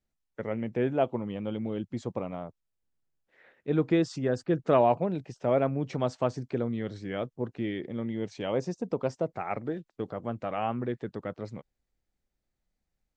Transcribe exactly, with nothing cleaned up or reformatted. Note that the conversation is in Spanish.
que realmente la economía no le mueve el piso para nada. Él lo que decía es que el trabajo en el que estaba era mucho más fácil que la universidad, porque en la universidad a veces te toca hasta tarde, te toca aguantar hambre, te toca trasnochar